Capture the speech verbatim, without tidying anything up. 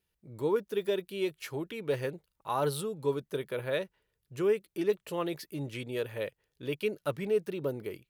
गोवित्रिकर की एक छोटी बहन आरज़ू गोवित्रिकर है, जो एक इलेक्ट्रॉनिक्स इंजीनियर है लेकिन अभिनेत्री बन गई।